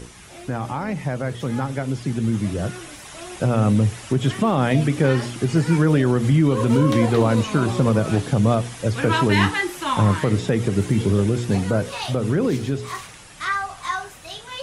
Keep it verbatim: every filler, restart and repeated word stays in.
Now, I have actually not gotten to see the movie yet, um, which is fine because this isn't really a review of the movie, though I'm sure some of that will come up, especially uh, for the sake of the people who are listening. But, but really just